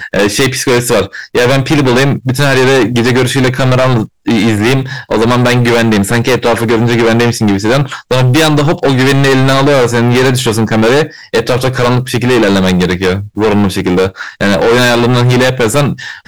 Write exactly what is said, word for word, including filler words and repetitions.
e, şey psikolojisi var. Ya ben pil bulayım, bütün her yere gece görüşüyle kameramla izleyeyim. O zaman ben güvendeyim. Sanki etrafı görünce güvendeymişsin gibi hissediyorsun. Sonra bir anda hop o güvenini eline alıyor. Senin yere düşüyorsun kamerayı. Etrafta karanlık bir şekilde ilerlemen gerekiyor. Zorunlu bir şekilde. Yani oyun ayarlarından hile yaparsan